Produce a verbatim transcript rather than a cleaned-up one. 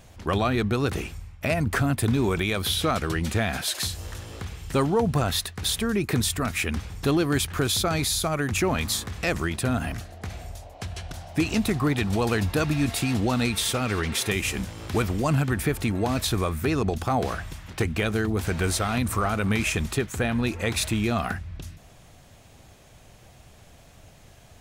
reliability, and continuity of soldering tasks. The robust, sturdy construction delivers precise solder joints every time. The integrated Weller W T one H soldering station with one hundred fifty watts of available power, together with a design for automation tip family X T R,